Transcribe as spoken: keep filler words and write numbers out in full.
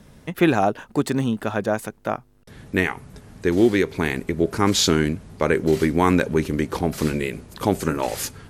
फिलहाल कुछ नहीं कहा जा सकता। Now, there will be a plan. It will come soon, but it will be one that we can be confident in, confident of.